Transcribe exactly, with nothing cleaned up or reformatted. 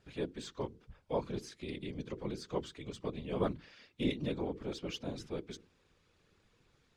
arhiepiskop Ohridski i mitropolit Skopski gospodin Jovan i njegovo preosveštenstvo episkop